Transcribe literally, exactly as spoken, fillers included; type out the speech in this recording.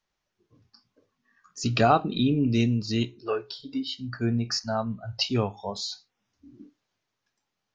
Sie gaben ihm den seleukidischen Königsnamen Antiochos.